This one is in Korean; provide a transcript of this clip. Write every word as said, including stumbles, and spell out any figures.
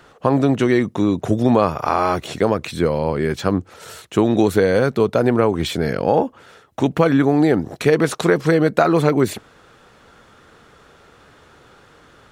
황등 쪽에 그 고구마, 아, 기가 막히죠. 예, 참 좋은 곳에 또 따님을 하고 계시네요. 구팔일공님, 케이비에스 쿨 에프엠의 딸로 살고 있습니다.